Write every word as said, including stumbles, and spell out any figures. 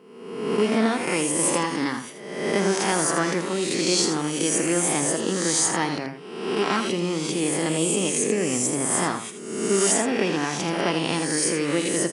We cannot praise the staff enough. The hotel is wonderfully traditional and gives a real sense of English splendor. The afternoon tea is an amazing experience in itself. We were celebrating our tenth wedding anniversary, which was a